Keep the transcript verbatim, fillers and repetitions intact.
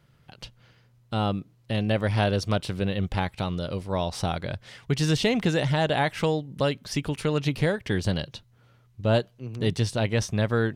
Um, and never had as much of an impact on the overall saga, which is a shame because it had actual like sequel trilogy characters in it, but mm-hmm. it just I guess never